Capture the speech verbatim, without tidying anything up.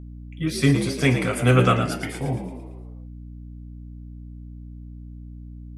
You seem to think I've never done this before.